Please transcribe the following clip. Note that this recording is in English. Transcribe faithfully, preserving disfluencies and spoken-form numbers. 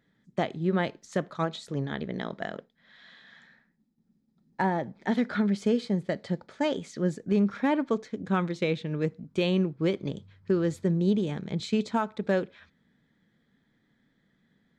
that you might subconsciously not even know about. Uh, other conversations that took place was the incredible t- conversation with Dane Whitney, who was the medium, and she talked about